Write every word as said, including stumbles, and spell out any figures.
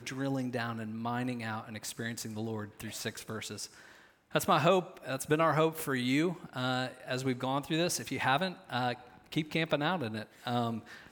drilling down and mining out and experiencing the Lord through six verses. That's my hope. That's been our hope for you uh, as we've gone through this. If you haven't, uh, keep camping out in it. Um,